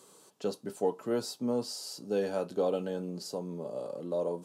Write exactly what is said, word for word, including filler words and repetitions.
just before Christmas they had gotten in some uh, a lot of